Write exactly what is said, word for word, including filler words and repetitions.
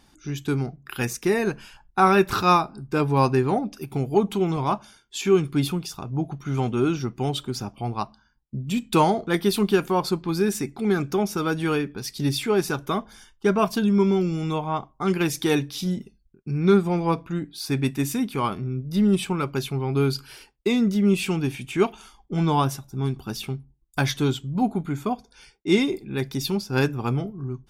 justement Grayscale arrêtera d'avoir des ventes et qu'on retournera sur une position qui sera beaucoup plus vendeuse. Je pense que ça prendra du temps. La question qu'il va falloir se poser, c'est combien de temps ça va durer, parce qu'il est sûr et certain qu'à partir du moment où on aura un Grayscale qui ne vendra plus ses B T C, qu'il y aura une diminution de la pression vendeuse et une diminution des futurs, on aura certainement une pression acheteuse beaucoup plus forte, et la question ça va être vraiment le